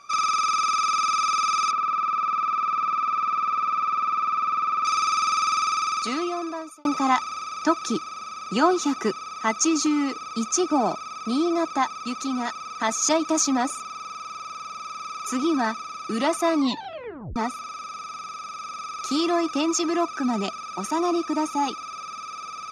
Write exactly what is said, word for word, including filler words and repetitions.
じゅうよんばん線からトキよんひゃくはちじゅういちごう新潟行きが発車いたします。次は浦佐にます。黄色い点字ブロックまでお下がりください。